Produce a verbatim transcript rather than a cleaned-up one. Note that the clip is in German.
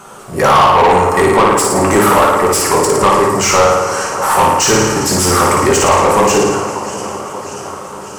Ja, warum PayPal jetzt ungefragt plötzlich WhatsApp-Nachrichten schreibt von Chip, beziehungsweise von Tobias Stadler von Chip.